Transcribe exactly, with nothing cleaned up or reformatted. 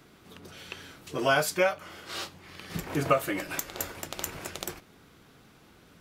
The last step is buffing it.